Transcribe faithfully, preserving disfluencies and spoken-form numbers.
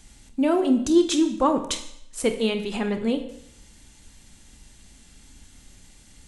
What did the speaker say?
No, indeed you won't, said Anne vehemently.